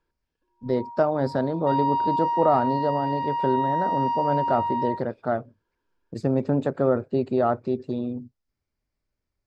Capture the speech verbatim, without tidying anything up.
देखता हूँ, ऐसा नहीं। बॉलीवुड की जो पुरानी जमाने की फिल्में हैं ना, उनको मैंने काफी देख रखा है। जैसे मिथुन चक्रवर्ती की आती थी,